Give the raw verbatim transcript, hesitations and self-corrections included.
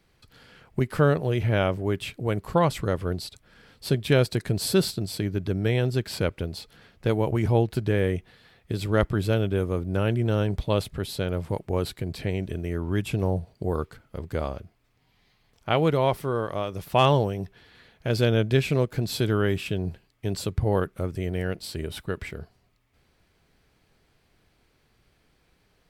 we currently have, which, when cross-referenced, suggest a consistency that demands acceptance that what we hold today is representative of ninety-nine plus percent of what was contained in the original work of God. I would offer uh, the following as an additional consideration in support of the inerrancy of Scripture.